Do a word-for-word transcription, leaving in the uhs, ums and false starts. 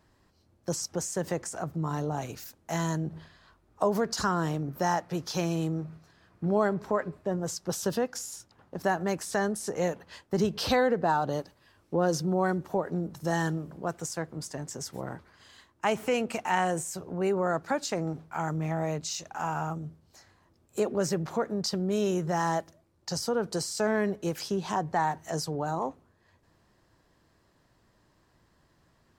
the specifics of my life. And over time, that became more important than the specifics, if that makes sense. It, that he cared about it was more important than what the circumstances were. I think as we were approaching our marriage, um, it was important to me that to sort of discern if he had that as well.